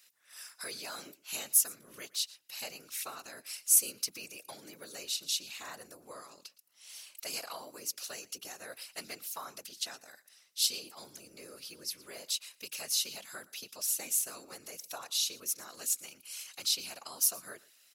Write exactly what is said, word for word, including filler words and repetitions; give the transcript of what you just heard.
Her young, handsome, rich, petting father seemed to be the only relation she had in the world. They had always played together and been fond of each other. She only knew he was rich because she had heard people say so when they thought she was not listening, and she had also heard